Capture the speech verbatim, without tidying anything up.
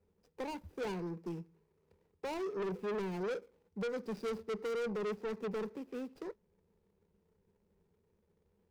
strazianti. Poi nel finale, dove ci si aspetterebbero i fuochi d'artificio,